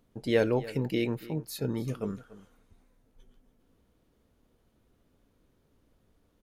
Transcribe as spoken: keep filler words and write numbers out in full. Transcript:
Dialog hingegen funktionieren.